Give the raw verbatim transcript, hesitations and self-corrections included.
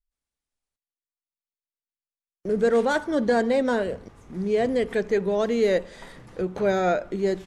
Verovatno da nema nijedne kategorije koja je